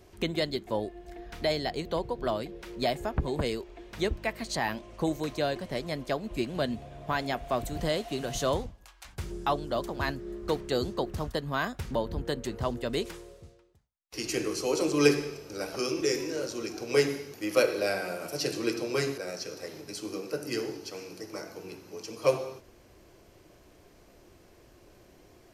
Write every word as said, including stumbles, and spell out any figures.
kinh doanh dịch vụ. Đây là yếu tố cốt lõi, giải pháp hữu hiệu giúp các khách sạn, khu vui chơi có thể nhanh chóng chuyển mình, hòa nhập vào xu thế chuyển đổi số. Ông Đỗ Công Anh, Cục trưởng Cục Thông tin hóa, Bộ Thông tin Truyền thông cho biết. Thì chuyển đổi số trong du lịch là hướng đến du lịch thông minh. Vì vậy là phát triển du lịch thông minh là trở thành một cái xu hướng tất yếu trong cách mạng công nghiệp bốn chấm không.